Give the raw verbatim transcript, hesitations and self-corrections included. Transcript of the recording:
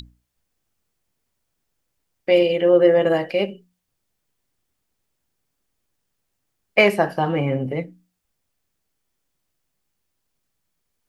Pero de verdad que exactamente.